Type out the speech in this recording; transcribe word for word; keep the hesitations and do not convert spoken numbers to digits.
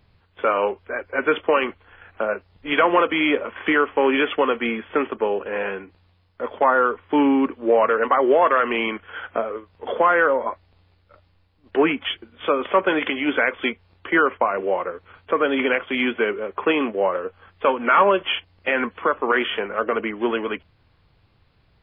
So at, at this point, uh, you don't want to be fearful. You just want to be sensible and acquire food, water. And by water, I mean uh, acquire bleach, so something that you can use to actually purify water, something that you can actually use to uh, clean water. So knowledge and preparation are going to be really, really